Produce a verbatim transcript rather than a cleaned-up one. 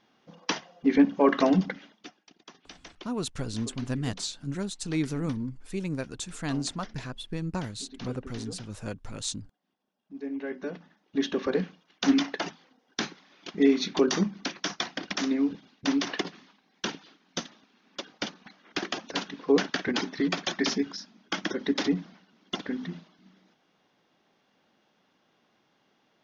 even odd count. I was present when they met and rose to leave the room, feeling that the two friends might perhaps be embarrassed by the presence of a third person. Then write the list of array. Int a is equal to new int thirty-four, twenty-three, fifty-six, thirty-three, twenty.